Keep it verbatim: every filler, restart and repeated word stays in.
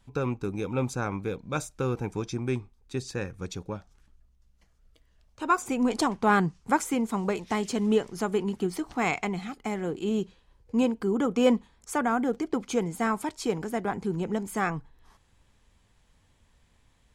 Trung tâm thử nghiệm lâm sàng Viện Pasteur Thành phố Hồ Chí Minh chia sẻ vào chiều qua. Theo bác sĩ Nguyễn Trọng Toàn, vaccine phòng bệnh tay chân miệng do Viện Nghiên cứu Sức khỏe en hát rờ i nghiên cứu đầu tiên, sau đó được tiếp tục chuyển giao phát triển các giai đoạn thử nghiệm lâm sàng.